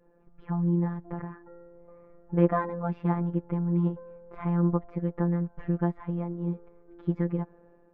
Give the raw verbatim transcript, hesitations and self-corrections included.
병이 나았더라. 내가 하는 것이 아니기 때문에 자연법칙을 떠난 불가사의한 일, 기적이라